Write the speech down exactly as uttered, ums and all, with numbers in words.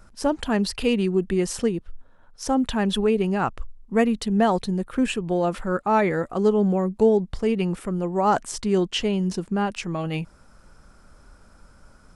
Sometimes Katy would be asleep, sometimes waiting up, ready to melt in the crucible of her ire a little more gold plating from the wrought steel chains of matrimony.